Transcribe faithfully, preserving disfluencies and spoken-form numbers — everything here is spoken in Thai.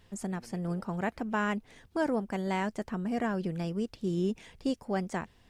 สนับสนุนของรัฐบาลเมื่อรวมกันแล้วจะทำให้เราอยู่ในวิถีที่ควรจะ